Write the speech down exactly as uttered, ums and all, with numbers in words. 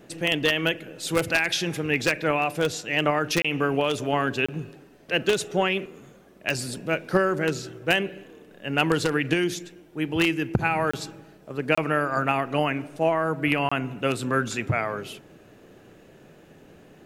This pandemic, swift action from the Executive Office and our chamber was warranted. At this point, as the curve has bent and numbers have reduced, we believe the powers of the governor are now going far beyond those emergency powers.